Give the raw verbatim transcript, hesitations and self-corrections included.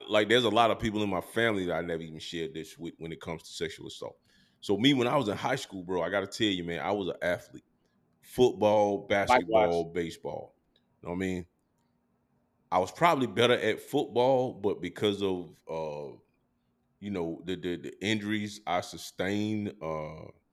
like there's a lot of people in my family that I never even shared this with when it comes to sexual assault. So me, when I was in high school, bro, I got to tell you, man, I was an athlete. Football, basketball, Likewise. baseball. You know what I mean? I was probably better at football, but because of, uh, you know, the, the the injuries I sustained, uh,